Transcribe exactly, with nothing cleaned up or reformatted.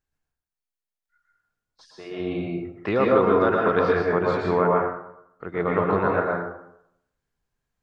Sí, te iba a preguntar por ese, por ese lugar, porque conozco una,